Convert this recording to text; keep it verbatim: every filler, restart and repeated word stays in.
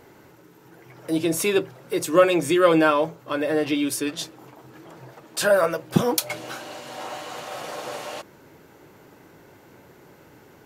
And you can see the it's running zero now on the energy usage. Turn on the pump.